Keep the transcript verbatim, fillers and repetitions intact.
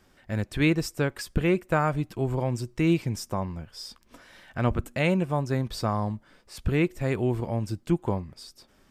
In het tweede stuk spreekt David over onze tegenstanders. En op het einde van zijn psalm spreekt hij over onze toekomst.